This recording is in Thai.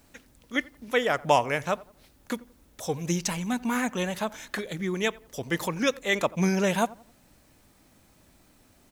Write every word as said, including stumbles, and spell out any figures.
ไม่อยากบอกเลยครับคือผมดีใจมากๆเลยนะครับคือไอวิวเนี่ยผมเป็นคนเลือกเองกับมือเลยครับ